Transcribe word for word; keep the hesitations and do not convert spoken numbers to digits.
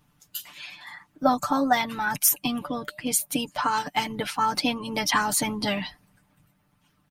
Local landmarks include Christie Park and the fountain in the town centre.